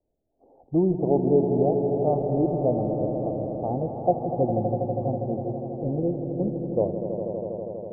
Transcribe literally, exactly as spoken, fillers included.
Luis Robles Díaz sprach neben seiner Muttersprache Spanisch auch Italienisch, Französisch, Englisch und Deutsch.